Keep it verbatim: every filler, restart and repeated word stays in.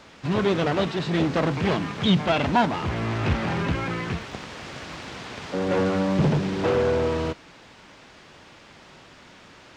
nueve de la noche sin interrupción. Hipernova.